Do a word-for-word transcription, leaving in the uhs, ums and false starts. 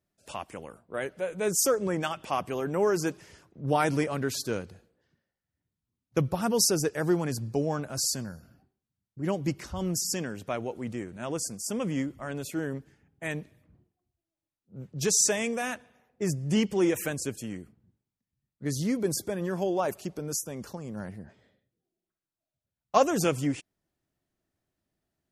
popular, right? That, that's certainly not popular, nor is it widely understood. The Bible says that everyone is born a sinner. We don't become sinners by what we do. Now listen, some of you are in this room, and just saying that is deeply offensive to you. Because you've been spending your whole life keeping this thing clean right here. Others of you